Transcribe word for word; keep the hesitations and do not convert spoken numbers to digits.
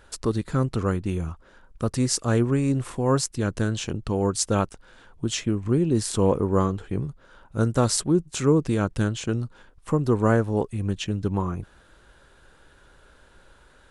to the counter idea. That is, I reinforced the attention towards that which he really saw around him, and thus withdrew the attention from the rival image in the mind.